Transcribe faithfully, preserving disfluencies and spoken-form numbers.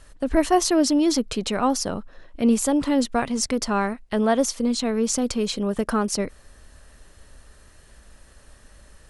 The professor was a music teacher also, and he sometimes brought his guitar and let us finish our recitation with a concert.